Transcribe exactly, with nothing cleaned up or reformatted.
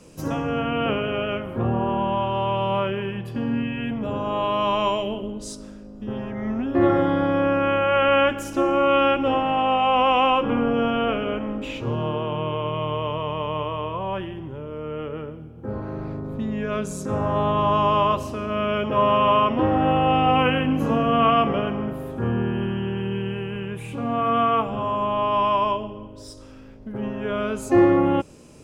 Weit hinaus im letzten Abendscheine, wir saßen am einsamen Fischerhaus, wir saßen